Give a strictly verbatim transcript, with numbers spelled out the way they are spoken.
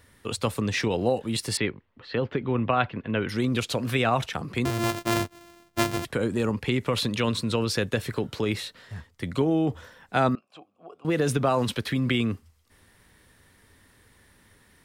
sort of stuff on the show a lot. We used to say Celtic going back, and, and now it's Rangers turning V R champion. Put out there on paper, St Johnstone's obviously a difficult place yeah. to go. Um, so where is the balance between being